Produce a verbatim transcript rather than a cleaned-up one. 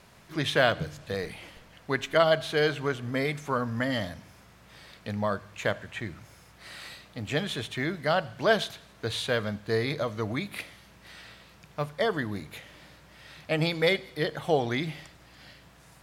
Sabbath day, which God says was made for man in Mark chapter two. In Genesis two, God blessed the seventh day of the week, of every week, and he made it holy